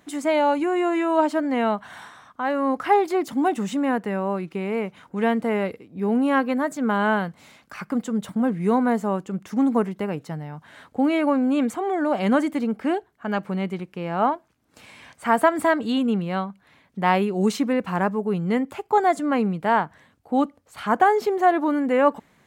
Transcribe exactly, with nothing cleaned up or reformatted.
주세요. 유유유 하셨네요. 아유, 칼질 정말 조심해야 돼요. 이게 우리한테 용이하긴 하지만 가끔 좀 정말 위험해서 좀 두근거릴 때가 있잖아요. 공일공 님 선물로 에너지 드링크 하나 보내드릴게요. 사삼삼이 님이요. 나이 오십을 바라보고 있는 태권 아줌마입니다. 곧 사 단 심사를 보는데요.